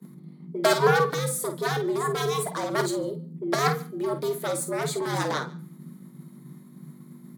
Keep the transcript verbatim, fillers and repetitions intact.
W S सारख्या minerals ऐवजी Dove beauty face wash मिळाला.